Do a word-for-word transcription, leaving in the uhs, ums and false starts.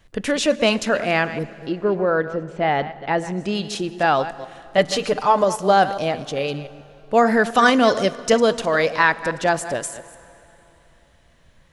Patricia thanked her aunt with eager words and said, as indeed she felt, that she could almost love Aunt Jane for her final, if dilatory, act of justice.